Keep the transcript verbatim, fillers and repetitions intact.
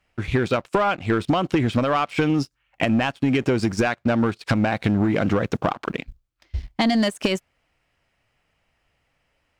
here's upfront, here's monthly, here's some other options. And that's when you get those exact numbers to come back and re-underwrite the property. And in this case,